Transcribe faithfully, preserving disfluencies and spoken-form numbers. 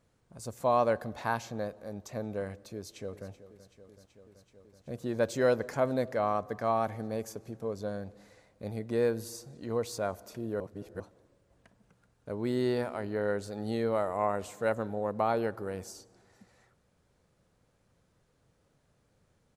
as a father compassionate and tender to his children. Thank you that you are the covenant God, the God who makes a people his own and who gives yourself to your people. That we are yours and you are ours forevermore by your grace.